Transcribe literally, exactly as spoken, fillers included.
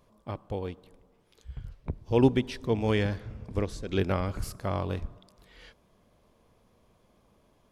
a pojď. Holubičko moje v rozsedlinách skály.